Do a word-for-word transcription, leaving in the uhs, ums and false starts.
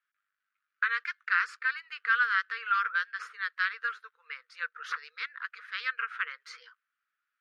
En aquest cas, cal indicar la data i l'òrgan destinatari dels documents i el procediment a què feien referència.